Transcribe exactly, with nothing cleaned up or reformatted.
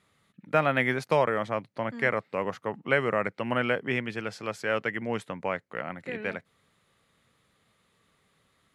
Tällainenkin story on saatu tuonne mm. kerrottua, koska levyraadit on monille ihmisille sellaisia jotenkin muiston paikkoja ainakin itselle.